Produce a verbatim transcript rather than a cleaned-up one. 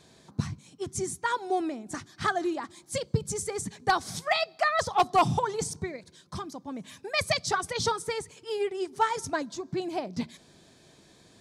It is that moment, hallelujah. T P T says, the fragrance of the Holy Spirit comes upon me. Message translation says, he revives my drooping head.